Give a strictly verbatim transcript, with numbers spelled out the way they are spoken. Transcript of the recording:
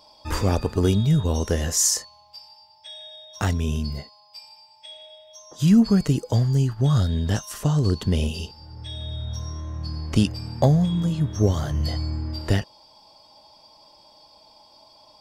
probably knew all this. I mean, you were the only one that followed me. The only one that